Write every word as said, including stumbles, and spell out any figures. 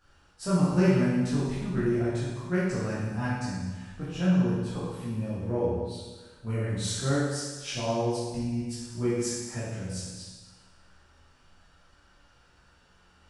Somewhat later and until puberty, I took great delight in acting, but generally took female roles, wearing skirts, shawls, beads, wigs, headdresses.